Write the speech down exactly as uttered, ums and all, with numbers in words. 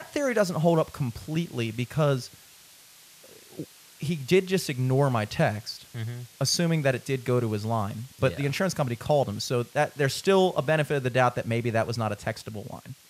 theory doesn't hold up completely because he did just ignore my text, mm-hmm. assuming that it did go to his line. But yeah. the insurance company called him, so that there's still a benefit of the doubt that maybe that was not a textable line.